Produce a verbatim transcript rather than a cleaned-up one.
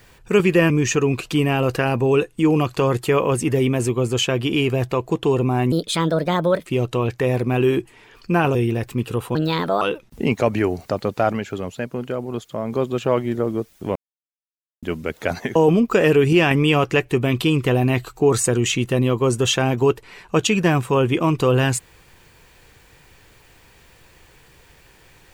Röviden műsorunk kínálatából: jónak tartja az idei mezőgazdasági évet a Kotormányi Sándor Gábor, fiatal termelő, nála élet mikrofonjával. Inkább jó, tehát a terméshozam szempontjából aztán gazdaságilag van jobb bekkenő. A munkaerő hiány miatt legtöbben kénytelenek korszerűsíteni a gazdaságot. A Csikdánfalvi Antal László